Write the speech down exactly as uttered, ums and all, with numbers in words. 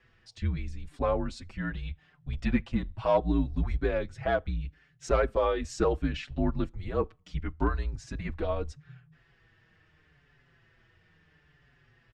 It's Too Easy, Flowers Security, We Did It Kid, Pablo, Louis Bags, Happy, Sci-Fi, Selfish, Lord Lift Me Up, Keep It Burning, City of Gods.